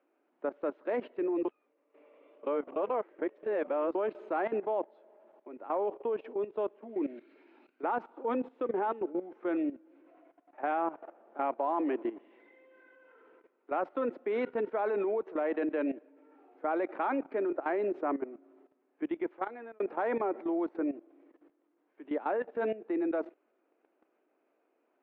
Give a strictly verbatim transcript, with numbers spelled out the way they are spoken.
dass das Recht in unserer Wörter durch sein Wort und auch durch unser Tun. Lasst uns zum Herrn rufen, Herr, erbarme dich. Lasst uns beten für alle Notleidenden, für alle Kranken und Einsamen, für die Gefangenen und Heimatlosen, für die Alten, denen das